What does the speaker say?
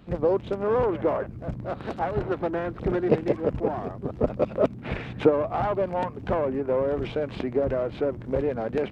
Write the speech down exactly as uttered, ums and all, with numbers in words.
The votes in the Rose Garden. I was the finance committee meeting with quorum. So I've been wanting to call you, though, ever since he got out of subcommittee, and I just